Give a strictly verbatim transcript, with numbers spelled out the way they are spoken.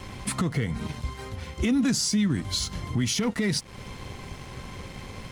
Cooking. In this series, we showcase